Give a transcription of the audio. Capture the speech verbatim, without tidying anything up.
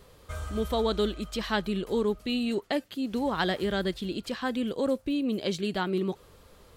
مفوض الاتحاد الأوروبي يؤكد على إرادة الاتحاد الأوروبي من أجل دعم المقاومة